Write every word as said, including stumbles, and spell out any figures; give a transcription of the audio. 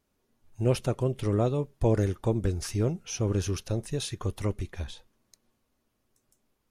No está controlado por el Convención sobre Sustancias Psicotrópicas.